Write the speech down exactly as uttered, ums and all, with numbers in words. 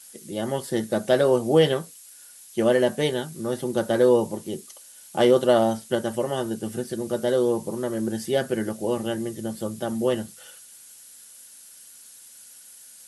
digamos, el catálogo es bueno, que vale la pena, no es un catálogo porque hay otras plataformas donde te ofrecen un catálogo por una membresía, pero los juegos realmente no son tan buenos.